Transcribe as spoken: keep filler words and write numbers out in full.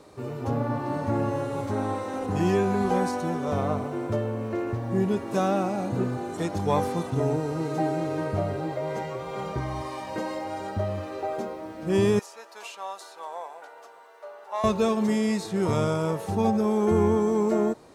Il nous restera une table et trois photos. Et cette chanson endormie sur un phono.